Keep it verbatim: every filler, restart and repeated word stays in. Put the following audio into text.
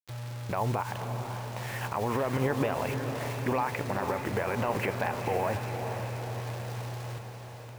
Don't bite. I was rubbing your belly. You like it when I rub your belly, don't you, fat boy?